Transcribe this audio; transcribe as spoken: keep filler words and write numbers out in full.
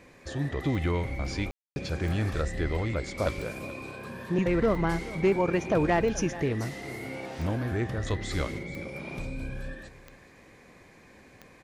Asunto tuyo, así que échate mientras te doy la espalda. Ni de broma, debo restaurar el sistema. No me dejas opción.